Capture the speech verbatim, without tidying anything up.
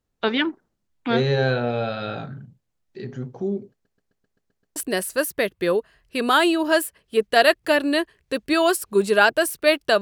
Pas bien? Ouais. Et, euh, et du coup نصفس پٮ۪ٹھ پیوٚو ہمایوٗہس یہِ طرک کرنہٕ تہٕ پیوس گجراتس پٮ۪ٹھ توٲ۔